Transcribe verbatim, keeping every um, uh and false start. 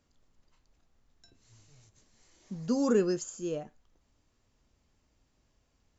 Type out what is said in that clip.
дуры вы все!